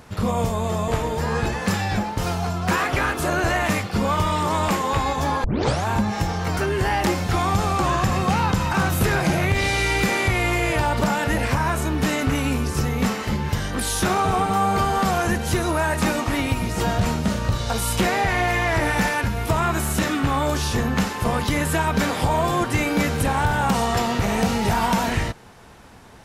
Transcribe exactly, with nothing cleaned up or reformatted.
I've been